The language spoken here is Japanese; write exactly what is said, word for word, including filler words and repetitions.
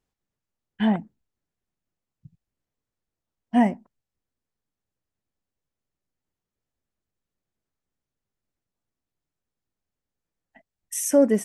はい。はい。そうで